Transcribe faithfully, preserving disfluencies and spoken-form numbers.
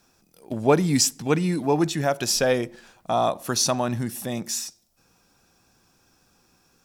what do you what do you what would you have to say uh, for someone who thinks